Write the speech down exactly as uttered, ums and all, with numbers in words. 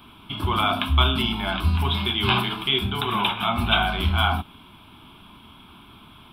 piccola pallina posteriore che dovrò andare a